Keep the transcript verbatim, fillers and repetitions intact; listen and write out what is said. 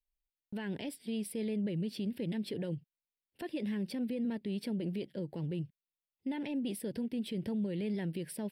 Vàng ét gi xê lên bảy mươi chín phẩy năm triệu đồng. Phát hiện hàng trăm viên ma túy trong bệnh viện ở Quảng Bình. Nam em bị Sở Thông tin Truyền thông mời lên làm việc sau